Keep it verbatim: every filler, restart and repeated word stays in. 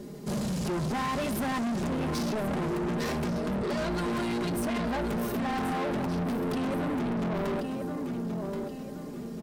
Your body's an addiction. Love the way we tear up the flow. You're giving me more, giving me more, giving me more.